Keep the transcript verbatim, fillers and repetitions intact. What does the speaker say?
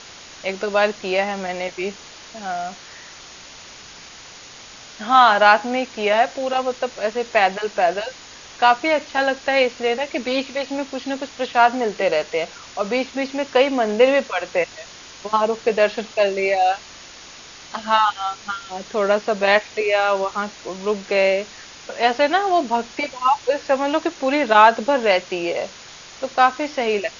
एक दो बार किया है मैंने भी। हाँ। हाँ रात में किया है पूरा, मतलब ऐसे पैदल पैदल काफी अच्छा लगता है, इसलिए ना कि बीच बीच में कुछ ना कुछ प्रसाद मिलते रहते हैं, और बीच बीच में कई मंदिर भी पड़ते हैं, वहां रुक के दर्शन कर लिया। हाँ हाँ थोड़ा सा बैठ लिया वहां, रुक गए, तो ऐसे ना वो भक्ति भाव इस समझ लो कि पूरी रात भर रहती है, तो काफी सही लगता